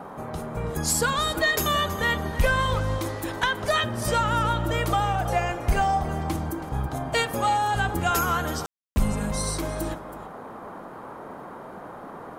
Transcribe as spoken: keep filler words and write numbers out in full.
Something more than gold. I've got something more than gold. If all I've got is Jesus.